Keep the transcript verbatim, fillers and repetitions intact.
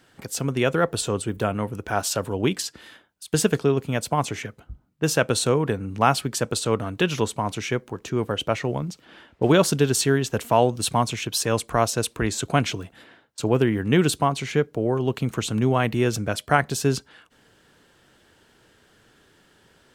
at some of the other episodes we've done over the past several weeks, specifically looking at sponsorship. This episode and last week's episode on digital sponsorship were two of our special ones, but we also did a series that followed the sponsorship sales process pretty sequentially. So whether you're new to sponsorship or looking for some new ideas and best practices,